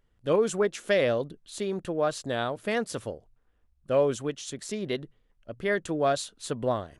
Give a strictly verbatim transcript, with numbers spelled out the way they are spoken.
Those which failed seem to us now fanciful. Those which succeeded appear to us sublime.